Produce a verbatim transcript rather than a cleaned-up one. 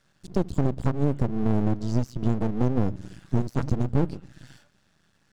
Peut-être le premier, comme le disait si bien Goldman, à une certaine époque.